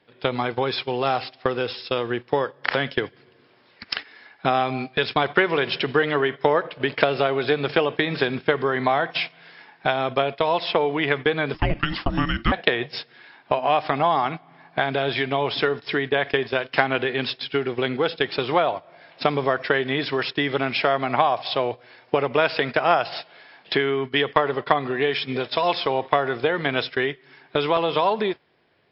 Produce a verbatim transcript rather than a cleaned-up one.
Uh, my voice will last for this uh, report. Thank you. Um, it's my privilege to bring a report because I was in the Philippines in February, March, uh, but also we have been in the Philippines for many decades, uh, off and on, and as you know, served three decades at Canada Institute of Linguistics as well. Some of our trainees were Stephen and Charmin Hoff, so what a blessing to us to be a part of a congregation that's also a part of their ministry, as well as all the